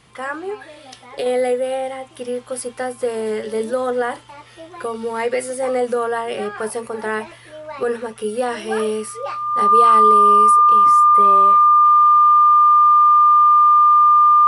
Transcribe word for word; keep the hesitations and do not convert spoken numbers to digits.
cambio. Eh, la idea era adquirir cositas de, del dólar, como hay veces en el dólar eh, puedes encontrar buenos maquillajes, labiales, este